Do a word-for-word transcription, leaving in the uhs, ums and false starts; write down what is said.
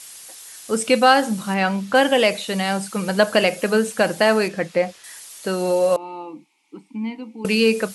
उसके पास भयंकर कलेक्शन है, उसको मतलब कलेक्टिबल्स करता है वो इकट्ठे। तो उसने तो पूरी एक